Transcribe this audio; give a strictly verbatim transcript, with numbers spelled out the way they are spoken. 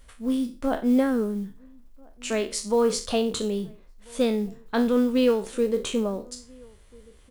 We but known. Drake's voice came to me, thin and unreal through the tumult.